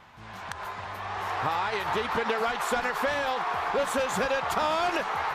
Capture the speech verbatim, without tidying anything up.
High and deep into right center field. This is hit a ton.